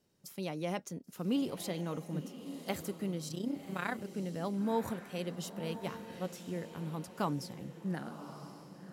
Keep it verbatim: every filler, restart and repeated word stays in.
van ja, je hebt een familieopstelling nodig om het echt te kunnen zien. Maar we kunnen wel mogelijkheden bespreken, ja, wat hier aan de hand kan zijn. Nou,